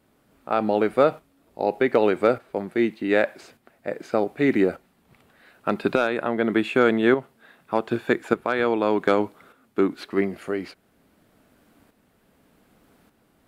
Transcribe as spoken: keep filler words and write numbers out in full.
I'm Oliver, or Big Oliver from V G X Excelpedia, and today I'm going to be showing you how to fix a Vaio logo boot screen freeze.